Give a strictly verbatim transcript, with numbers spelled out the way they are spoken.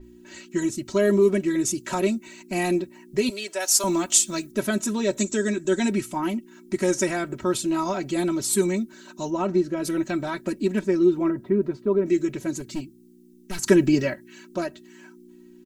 You're going to see player movement. You're going to see cutting, and they need that so much. Like defensively, I think they're going to they're going to be fine because they have the personnel. Again, I'm assuming a lot of these guys are going to come back, but even if they lose one or two, they're still going to be a good defensive team. That's going to be there. But